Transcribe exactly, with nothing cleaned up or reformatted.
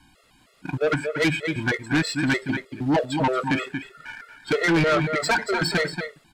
modifications of existing to make it lots more efficient. So here we are, exactly the same